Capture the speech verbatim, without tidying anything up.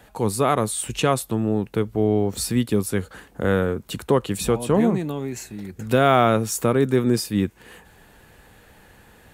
Зараз в сучасному, типу, в світі оцих е, тік-ток і все цього. Дивний новий світ. Да, старий дивний світ.